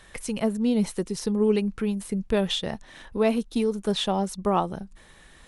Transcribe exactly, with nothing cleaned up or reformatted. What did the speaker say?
acting as minister to some ruling prince in Persia, where he killed the Shah's brother.